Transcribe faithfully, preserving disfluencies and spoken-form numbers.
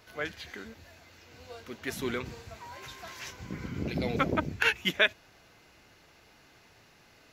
мальчиками. Подписулем. Никому. Я